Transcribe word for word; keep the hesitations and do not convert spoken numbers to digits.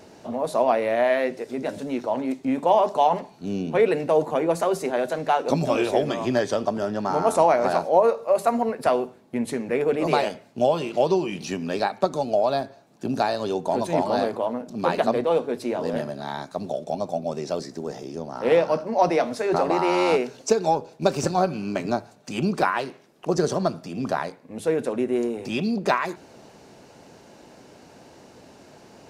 冇乜所謂嘅，有啲人中意講。如果我講、嗯、可以令到佢個收視係有增加，咁佢好明顯係想咁樣啫嘛。冇乜所謂嘅，我我心胸就完全唔理佢呢啲嘢。我我都完全唔理㗎。不過我咧點解我要講一講咧？唔係人哋都有佢自由。你明唔明啊？咁我講一講，我哋收視都會起㗎嘛。誒，我咁我哋又唔需要做呢啲。即係我唔係，其實我係唔明啊。點解？我淨係想問點解？唔需要做呢啲。點解？